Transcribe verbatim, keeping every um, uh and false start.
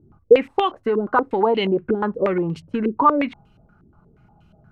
A fox dey waka for where dem dey plant orange till e come reach